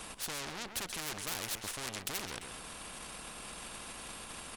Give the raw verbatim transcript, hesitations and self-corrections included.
So we took your advice before you gave it.